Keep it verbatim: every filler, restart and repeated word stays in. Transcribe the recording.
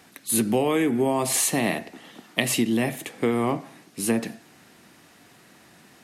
The boy was sad as he left her that